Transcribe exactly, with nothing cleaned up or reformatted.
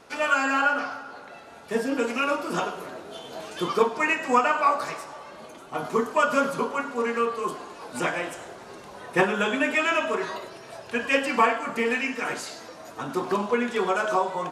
राहायला आला ना त्याचं लग्न नव्हतं झालं. तो कंपनीत वडापाव खायचा आणि फुटपाथवर झोपून पोरीनं तो जगायचा. त्यानं लग्न केलं ना पोरीनं तर त्याची बायको टेलरिंग करायची आणि तो कंपनीचे वडापाव